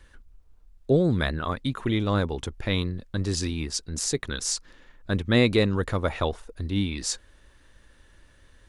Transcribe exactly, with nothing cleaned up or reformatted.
All men are equally liable to pain and disease and sickness, and may again recover health and ease.